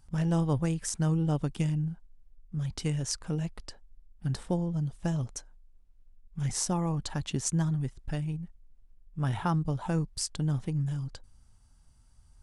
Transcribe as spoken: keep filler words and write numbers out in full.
My love awakes no love again, my tears collect, and fall unfelt. My sorrow touches none with pain, my humble hopes to nothing melt.